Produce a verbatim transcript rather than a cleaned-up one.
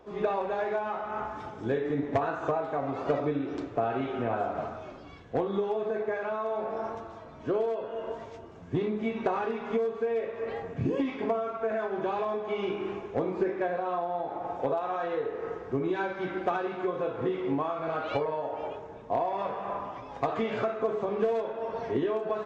सीधा हो जाएगा, लेकिन पांच साल का मुस्तकबिल तारीख में आया था। उन लोगों से कह रहा हूं जो दिन की तारीखियों से भीख मांगते हैं उजालों की, उनसे कह रहा हूं खुदारा ये दुनिया की तारीखियों से भीख मांगना छोड़ो और हकीकत को समझो। ये बस